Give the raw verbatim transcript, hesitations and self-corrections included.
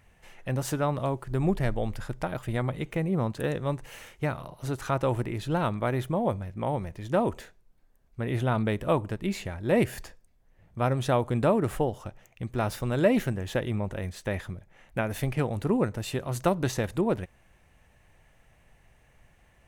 En dat ze dan ook de moed hebben om te getuigen van, ja, maar ik ken iemand. Eh, want ja, als het gaat over de islam, waar is Mohammed? Mohammed is dood. Maar de islam weet ook dat Isha leeft. Waarom zou ik een dode volgen in plaats van een levende, zei iemand eens tegen me. Nou, dat vind ik heel ontroerend als, je, als dat besef doordringt.